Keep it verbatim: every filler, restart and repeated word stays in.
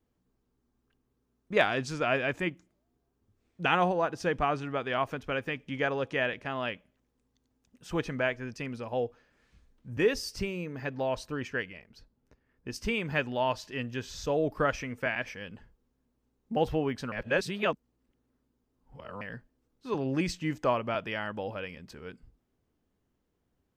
yeah, it's just I, I think not a whole lot to say positive about the offense, but I think you got to look at it kind of like switching back to the team as a whole. This team had lost three straight games. This team had lost in just soul-crushing fashion multiple weeks in a row. That's this is the least you've thought about the Iron Bowl heading into it.